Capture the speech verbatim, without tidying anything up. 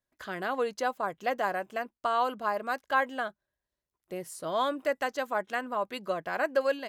खाणावळीच्या फाटल्या दारांतल्यान पावल भायर मात काडलां, तें सोमतें ताचे फाटल्यान व्हांवपी गटारांत दवरलें.